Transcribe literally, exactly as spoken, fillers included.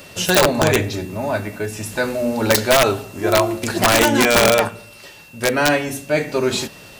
S-au corigit, nu? Adică sistemul legal era un pic mai... Venea inspectorul și